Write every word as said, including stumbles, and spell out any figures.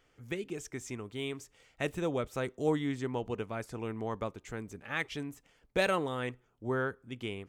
Vegas casino games, head to the website or use your mobile device to learn more about the trends and actions. BetOnline, where the game